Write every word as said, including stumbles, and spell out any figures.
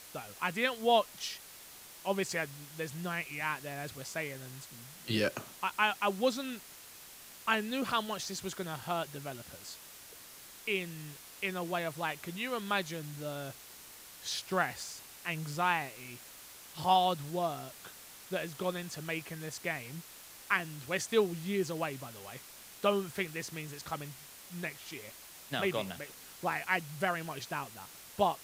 though. I didn't watch. Obviously, I, there's ninety out there, as we're saying, and yeah, I, I, I wasn't. I knew how much this was going to hurt developers. In in a way of like, can you imagine the stress, anxiety, hard work that has gone into making this game? And we're still years away, by the way. Don't think this means it's coming next year. No, maybe, God, no. Like, I very much doubt that. But